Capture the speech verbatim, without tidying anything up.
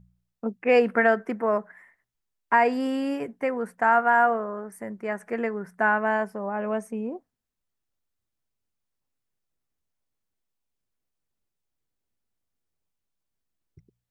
Ok, pero tipo, ¿ahí te gustaba o sentías que le gustabas o algo así?